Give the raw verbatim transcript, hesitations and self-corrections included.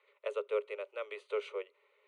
Ez a történet nem biztos, hogy